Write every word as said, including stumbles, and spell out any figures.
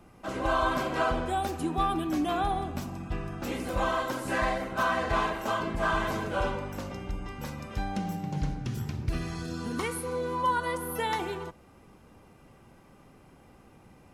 Don't you wanna know? Don't you wanna know? He's the one who saved my life some time ago. Listen what I say.